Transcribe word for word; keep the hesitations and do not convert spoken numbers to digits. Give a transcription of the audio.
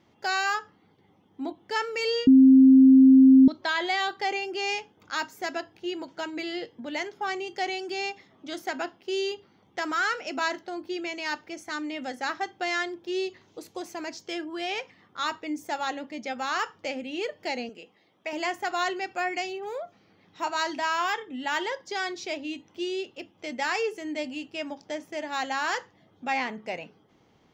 का मुकम्मिल मुताला करेंगे। आप सबक की मुकम्मिल बुलंद ख्वानी करेंगे। जो सबक की तमाम इबारतों की मैंने आपके सामने वजाहत बयान की, उसको समझते हुए आप इन सवालों के जवाब तहरीर करेंगे। पहला सवाल मैं पढ़ रही हूँ। हवालदार लालक जान शहीद की इब्तिदाई ज़िंदगी के मुख्तसर हालात बयान करें।